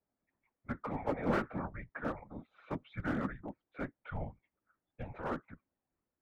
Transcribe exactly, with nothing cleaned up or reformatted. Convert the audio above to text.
The company later became a subsidiary of Tecton Interactive.